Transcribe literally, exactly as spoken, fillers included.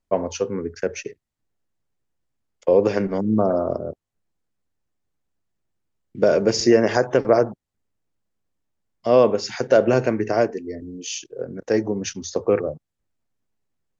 أربع ماتشات ما بيكسبش يعني. فواضح إن هم ب- بس يعني حتى بعد، اه بس حتى قبلها كان بيتعادل، يعني مش نتائجه مش مستقرة.